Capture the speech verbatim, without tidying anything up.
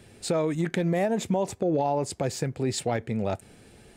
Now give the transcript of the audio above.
So you can manage multiple wallets by simply swiping left.